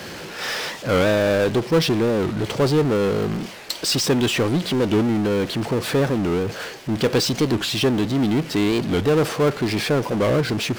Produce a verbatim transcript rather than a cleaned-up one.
Euh, donc moi j'ai le, le troisième euh, système de survie qui, m'a donné une, qui me confère une, une capacité d'oxygène de dix minutes, et la dernière fois que j'ai fait un combat, je me suis